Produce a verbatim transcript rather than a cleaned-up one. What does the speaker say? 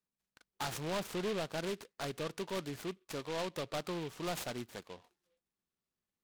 Asmoa zuri bakarrik aitortuko dizut txoko hau topatu duzula saritzeko.